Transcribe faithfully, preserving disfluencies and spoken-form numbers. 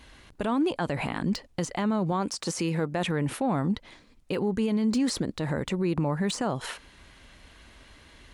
But on the other hand, as Emma wants to see her better informed, it will be an inducement to her to read more herself.